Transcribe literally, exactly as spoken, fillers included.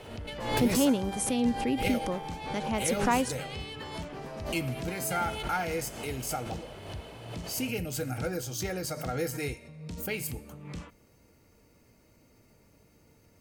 containing the same three people that had surprised me. Empresa A E S El Salvador. Síguenos en las redes sociales a través de Facebook,